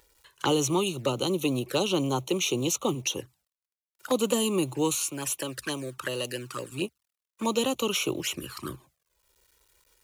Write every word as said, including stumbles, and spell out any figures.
Ale z moich badań wynika, że na tym się nie skończy. Oddajmy głos następnemu prelegentowi. Moderator się uśmiechnął.